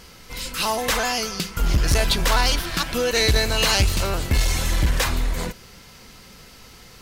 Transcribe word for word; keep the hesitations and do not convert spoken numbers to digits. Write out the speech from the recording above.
Alright, is that your wife? I put it in a life, uh